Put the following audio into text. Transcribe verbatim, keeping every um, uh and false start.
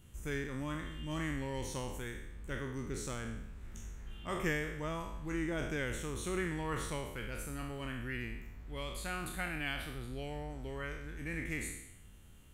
the ammonium lauryl sulfate, decoglucoside. Okay, well, what do you got there? So sodium lauryl sulfate, that's the number one ingredient. Well, it sounds kind of natural because laurel, laurel, it indicates